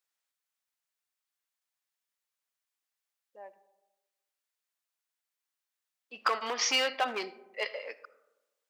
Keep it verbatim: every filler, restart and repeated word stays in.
claro. ¿Y cómo ha sido también? eh,